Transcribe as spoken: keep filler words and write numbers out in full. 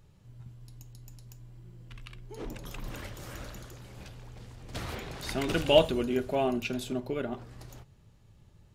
Se sono tre botte vuol dire che qua non c'è nessuna cover up.